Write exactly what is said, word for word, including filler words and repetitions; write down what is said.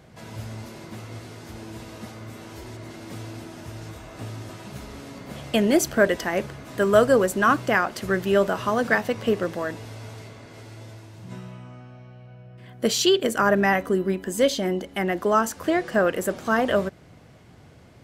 In this prototype, the logo was knocked out to reveal the holographic paperboard. The sheet is automatically repositioned and a gloss clear coat is applied over